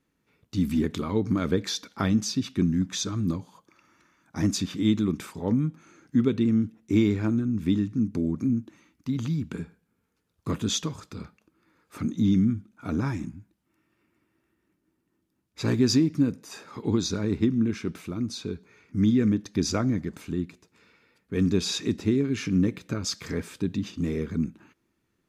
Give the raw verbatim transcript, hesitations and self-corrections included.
die wir glauben, erwächst einzig genügsam noch, einzig edel und fromm, über dem ehernen, wilden Boden die Liebe, Gottes Tochter, von ihm allein. Sei gesegnet, o sei himmlische Pflanze, mir mit Gesange gepflegt, wenn des ätherischen Nektars Kräfte dich nähren,